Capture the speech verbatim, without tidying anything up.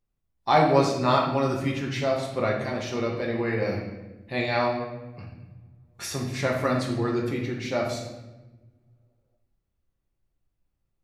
I was not one of the featured chefs, but I kind of showed up anyway to hang out. Some chef friends who were the featured chefs